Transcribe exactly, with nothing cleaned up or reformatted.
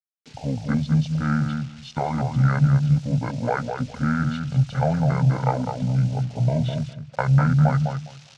Called business page, started DMing people that liked the page and telling them that I was doing a promotion. I made my